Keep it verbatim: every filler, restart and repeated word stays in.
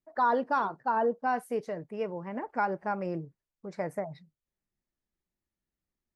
कालका, कालका से चलती है वो, है ना, कालका मेल, कुछ ऐसा है।